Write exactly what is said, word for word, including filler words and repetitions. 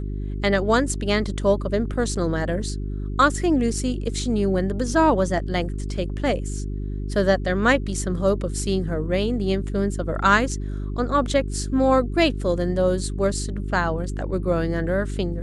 and at once began to talk of impersonal matters, asking Lucy if she knew when the bazaar was at length to take place, so that there might be some hope of seeing her rein the influence of her eyes on objects more grateful than those worsted flowers that were growing under her fingers.